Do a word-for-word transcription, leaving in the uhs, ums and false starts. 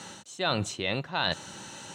向前看